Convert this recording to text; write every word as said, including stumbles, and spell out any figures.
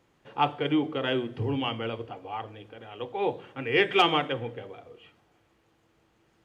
આ કર્યું કરાયું ધૂળમાં મેળવતા વાર નહીં કરે આ લોકો, અને એટલા માટે હું કહેવા આવ્યો છું